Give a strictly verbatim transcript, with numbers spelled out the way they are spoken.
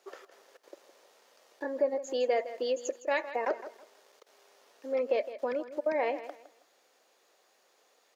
I'm going to see that these subtract out. I'm going to get twenty-four a